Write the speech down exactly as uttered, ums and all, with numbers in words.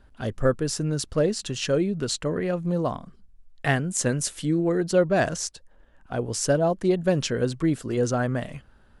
I purpose in this place to show you the story of Milon, and since few words are best, I will set out the adventure as briefly as I may.